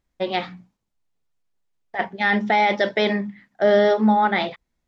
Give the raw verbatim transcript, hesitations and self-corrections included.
ไงจัดงานแฟร์จะเป็นเออมอไหน